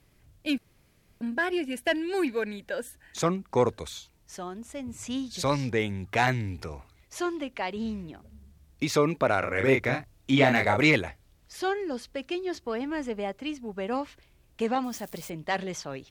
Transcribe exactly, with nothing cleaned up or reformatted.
Y son varios y están muy bonitos. Son cortos. Son sencillos. Son de encanto. Son de cariño. Y son para Rebeca y Ana Gabriela. Son los pequeños poemas de Beatriz Buberov que vamos a presentarles hoy.